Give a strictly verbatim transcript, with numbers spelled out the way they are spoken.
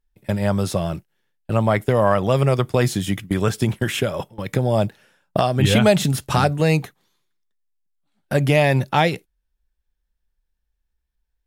and Amazon. And I'm like, there are eleven other places you could be listing your show. I'm like, come on. Um, and yeah. she mentions Podlink. Again, I,